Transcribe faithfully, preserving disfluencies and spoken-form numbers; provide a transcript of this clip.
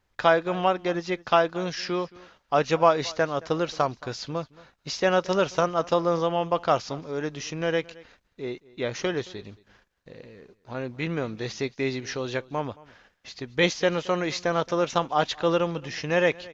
kaygın var. Gelecek kaygın şu. Acaba işten atılırsam kısmı. İşten atılırsan atıldığın zaman bakarsın. Öyle düşünerek e, ya şöyle söyleyeyim. E, hani bilmiyorum destekleyici bir şey olacak mı ama işte beş sene sonra işten atılırsam aç kalırım mı düşünerek